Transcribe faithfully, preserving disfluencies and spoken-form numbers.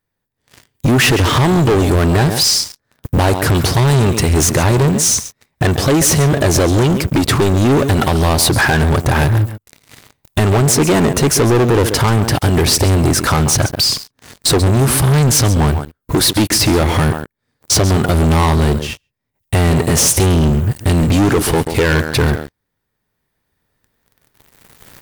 You should humble your nafs by complying to his guidance and place him as a link between you and Allah subhanahu wa ta'ala. And once again, it takes a little bit of time to understand these concepts. So when you find someone who speaks to your heart, someone of knowledge and esteem and beautiful character,